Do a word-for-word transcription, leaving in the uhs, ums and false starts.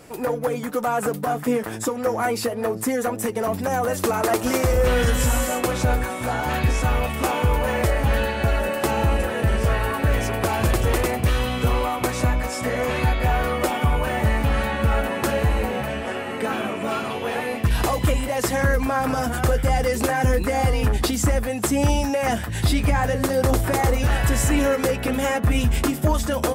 No way you can rise above here. So no, I ain't shedding no tears. I'm taking off now, let's fly like Lears. Sometimes I wish I could fly, cause I would fly away. There's always a brighter day. Though I wish I could stay, I gotta run away. Run away, gotta run away. Okay, that's her mama, but that is not her daddy. She's seventeen now, she got a little fatty. To see her make him happy, he forced her on